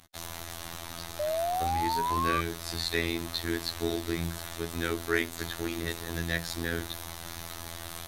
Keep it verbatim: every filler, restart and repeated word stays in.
A musical note sustained to its full length with no break between it and the next note.